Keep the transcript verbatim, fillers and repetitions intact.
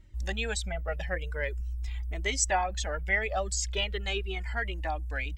the newest member of the herding group. Now these dogs are a very old Scandinavian herding dog breed.